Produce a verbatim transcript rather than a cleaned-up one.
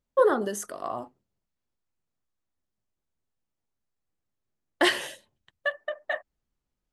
そうなんですか？